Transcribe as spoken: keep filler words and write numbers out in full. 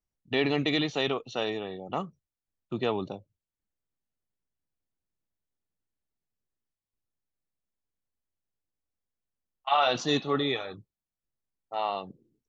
डेढ़ घंटे के लिए सही रह- सही रहेगा ना? तू क्या बोलता है? हाँ ऐसे ही थोड़ी है। हाँ